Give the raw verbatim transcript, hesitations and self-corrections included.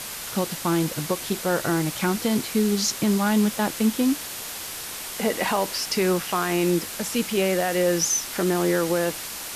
difficult to find a bookkeeper or an accountant who's in line with that thinking? It helps to find a C P A that is familiar with